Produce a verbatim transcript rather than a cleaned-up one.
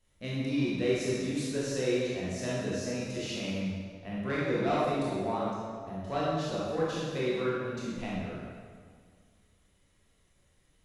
Indeed, they seduce the sage and send the saint to shame, and bring the wealthy to want, and plunge the fortune-favored into penury.